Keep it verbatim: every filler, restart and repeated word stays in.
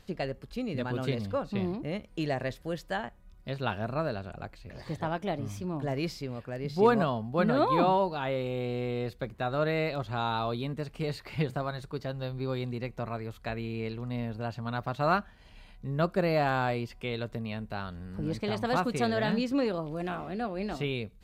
de Puccini, de, de Manon Lescaut. Sí. ¿eh? Y la respuesta... es la guerra de las galaxias. Que estaba clarísimo. Clarísimo, clarísimo. Bueno, bueno, no. yo, eh, espectadores, o sea, oyentes que, es, que estaban escuchando en vivo y en directo Radio Euskadi el lunes de la semana pasada, no creáis que lo tenían tan Oye, es que tan le estaba fácil, escuchando ¿eh? ahora mismo y digo, bueno, bueno, bueno. Sí,